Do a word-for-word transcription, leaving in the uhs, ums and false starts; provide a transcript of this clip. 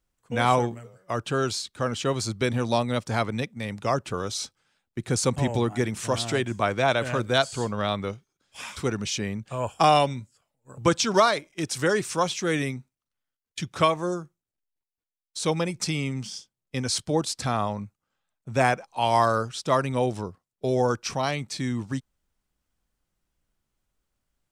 Cool, now Arturas Karnisovas has been here long enough to have a nickname, Garturas, because some people oh are getting God. frustrated by that. I've that heard that is... thrown around the Twitter machine. Oh, um, but you're right. It's very frustrating to cover so many teams in a sports town that are starting over or trying to re-